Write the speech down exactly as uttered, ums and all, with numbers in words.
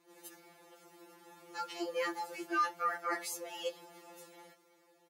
Okay, now that we've got our arcs made,